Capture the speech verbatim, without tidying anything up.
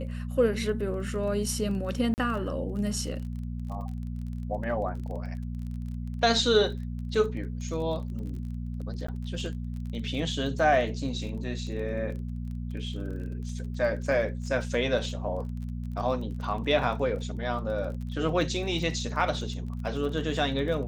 或者是比如说一些摩天大楼那些。啊，我没有玩过哎。但是就比如说，嗯，怎么讲？就是你平时在进行这些，就是在在在飞的时候，然后你旁边还会有什么样的，就是会经历一些其他的事情吗？还是说这就像一个任务